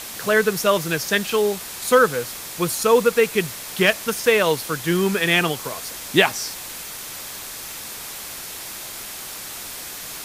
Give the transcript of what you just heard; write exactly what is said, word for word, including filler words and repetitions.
declared themselves an essential service was so that they could get the sales for Doom and Animal Crossing. Yes.